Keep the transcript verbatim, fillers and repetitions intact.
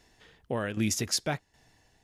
or at least expect